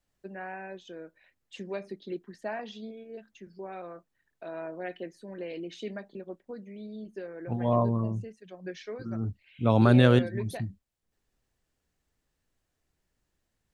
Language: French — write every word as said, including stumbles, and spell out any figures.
personnages, euh, tu vois ce qui les pousse à agir, tu vois euh, euh, voilà, quels sont les, les schémas qu'ils reproduisent, euh, leur manière de Waouh. penser, ce genre de choses. Euh, Leur Et euh, manierisme le, ca- aussi.